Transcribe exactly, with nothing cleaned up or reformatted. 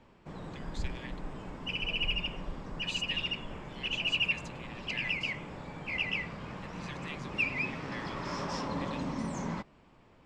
Dark side are still much sophisticated attacks. And these are things that we can be aware of.